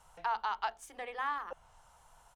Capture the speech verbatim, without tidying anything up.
เอ่อเอ่อซินเดอเรลล่า